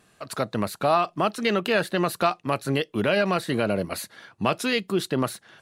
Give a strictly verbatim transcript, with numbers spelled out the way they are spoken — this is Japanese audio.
使ってますか？まつげのケアしてますか？まつげ羨ましがられます。まつエクしてます。